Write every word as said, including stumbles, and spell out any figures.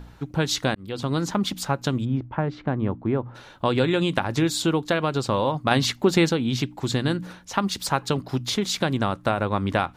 육십팔 시간, 여성은 삼십사 점 이팔 시간이었고요. 어, 연령이 낮을수록 짧아져서 만 십구 세에서 이십구 세는 삼십사 점 구칠 시간이 나왔다라고 합니다.